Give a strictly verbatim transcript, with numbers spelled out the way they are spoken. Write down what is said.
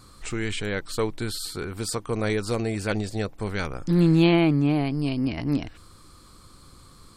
Czuję się jak sołtys wysoko najedzony i za nic nie odpowiada. Nie, nie, nie, nie, nie.